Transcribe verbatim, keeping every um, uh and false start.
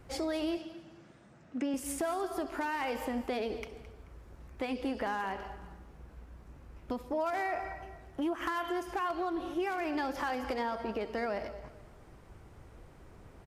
Actually be so surprised and think, thank you, God. Before you have this problem, He already knows how He's going to help you get through it.